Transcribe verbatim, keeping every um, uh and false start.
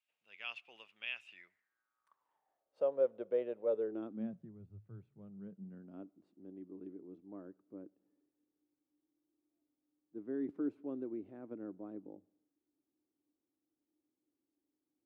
the Gospel of Matthew. Some have debated whether or not Matthew was the first one written or not. Many believe it was Mark, but the very first one that we have in our Bible